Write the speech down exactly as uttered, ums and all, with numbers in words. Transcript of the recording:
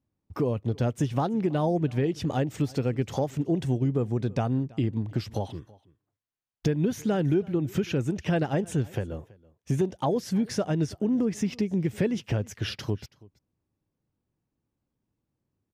geordnet hat, sich wann genau mit welchem Einflüsterer getroffen und worüber wurde dann eben gesprochen. Denn Nüßlein, Löbel und Fischer sind keine Einzelfälle. Sie sind Auswüchse eines undurchsichtigen Gefälligkeitsgestrüpps.